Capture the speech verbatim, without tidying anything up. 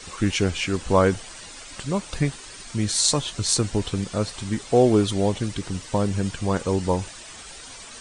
creature, she replied. Do not think me such a simpleton as to be always wanting to confine him to my elbow.